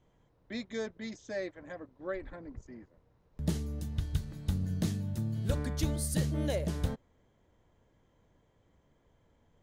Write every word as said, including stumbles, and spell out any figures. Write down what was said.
Be good, be safe, and have a great hunting season. Look at you sitting there.